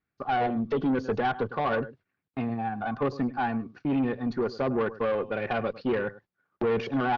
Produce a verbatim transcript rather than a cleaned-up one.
I'm taking this adaptive card and I'm posting, I'm feeding it into a sub workflow that I have up here, which interacts